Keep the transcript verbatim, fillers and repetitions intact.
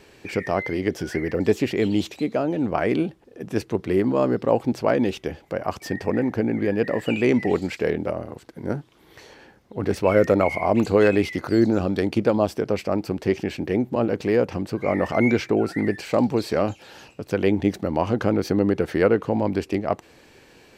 Nächsten Tag regnet es wieder. Und das ist eben nicht gegangen, weil das Problem war, wir brauchen zwei Nächte. Bei achtzehn Tonnen können wir nicht auf den Lehmboden stellen. Da auf, ne? Und es war ja dann auch abenteuerlich. Die Grünen haben den Gittermast, der da stand, zum technischen Denkmal erklärt, haben sogar noch angestoßen mit Shampoos, ja, dass der Lenk nichts mehr machen kann. Da sind wir mit der Fähre gekommen, haben das Ding ab.